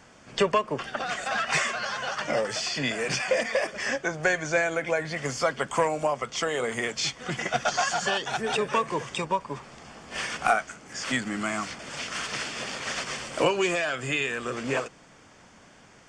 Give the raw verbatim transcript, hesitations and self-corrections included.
Joe Buckle. Oh, shit. This baby's hand look like she can suck the chrome off a trailer hitch. She said, Joe Buckle, Joe Buckle. Uh, excuse me, ma'am. What we have here, little yellow...